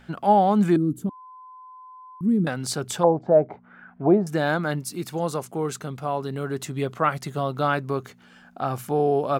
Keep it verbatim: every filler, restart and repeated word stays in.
And on we will talk agreements, a Toltec wisdom, and it was of course compiled in order to be a practical guidebook uh, for uh,